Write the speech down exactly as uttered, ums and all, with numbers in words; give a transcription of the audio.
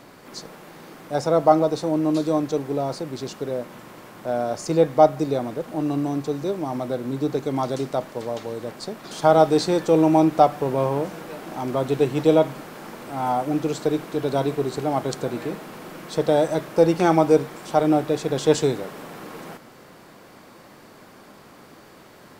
এছাড়া বাংলাদেশের অন্যান্য যে অঞ্চলগুলো আছে, বিশেষ করে সিলেট বাদ দিলে আমাদের অন্যান্য অঞ্চল দিয়ে আমাদের মৃদু থেকে মাঝারি তাপপ্রবাহ বয়ে যাচ্ছে। সারা দেশে চলমান তাপপ্রবাহ আমরা যেটা হিট অ্যালার্ট উনত্রিশ তারিখ যেটা জারি করেছিলাম আঠাশ তারিখে, সেটা এক তারিখে আমাদের সাড়ে নয়টায় সেটা শেষ হয়ে যাবে।